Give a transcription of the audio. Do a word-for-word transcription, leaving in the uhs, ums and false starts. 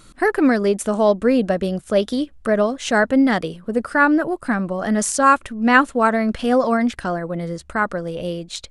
Herkimer leads the whole breed by being flaky, brittle, sharp, and nutty, with a crumb that will crumble and a soft, mouth-watering pale orange color when it is properly aged.